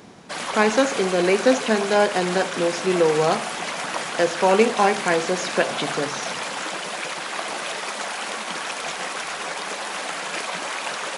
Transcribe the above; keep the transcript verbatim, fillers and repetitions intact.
Prices in the latest tender ended mostly lower as falling oil prices spread jitters.